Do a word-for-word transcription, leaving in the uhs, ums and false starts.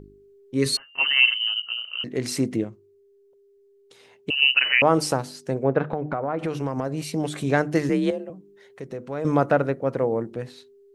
Y es el sitio. Y avanzas, te encuentras con caballos mamadísimos gigantes de hielo que te pueden matar de cuatro golpes.